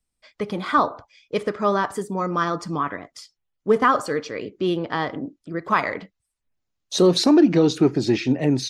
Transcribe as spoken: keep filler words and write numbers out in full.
that can help if the prolapse is more mild to moderate without surgery being uh, required. So if somebody goes to a physician and